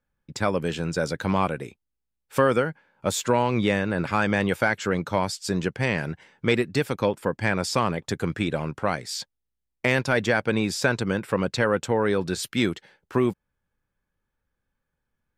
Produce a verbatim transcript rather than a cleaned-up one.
televisions as a commodity. Further, a strong yen and high manufacturing costs in Japan made it difficult for Panasonic to compete on price. Anti-Japanese sentiment from a territorial dispute proved